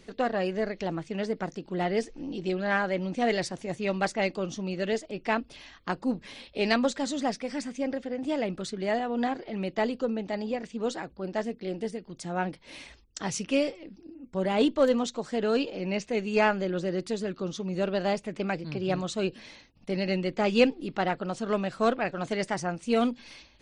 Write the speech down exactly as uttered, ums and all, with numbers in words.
a raíz de reclamaciones de particulares y de una denuncia de la Asociación Vasca de Consumidores E C A A C U B. En ambos casos, las quejas hacían referencia a la imposibilidad de abonar el metálico en ventanilla recibos a cuentas de clientes de Kutxabank. Así que por ahí podemos coger hoy, en este Día de los Derechos del Consumidor, ¿verdad?, este tema que uh-huh. queríamos hoy tener en detalle, y para conocerlo mejor, para conocer esta sanción,